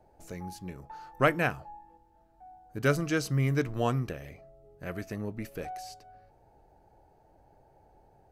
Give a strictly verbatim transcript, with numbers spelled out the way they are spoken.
things new. Right now. It doesn't just mean that one day everything will be fixed.